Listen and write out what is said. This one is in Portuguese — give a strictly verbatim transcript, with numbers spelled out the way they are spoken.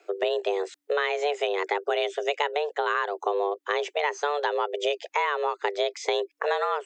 bem intenso. Mas enfim, até por isso fica bem claro como a inspiração da Moby Dick é a Mocha Dick sem a menor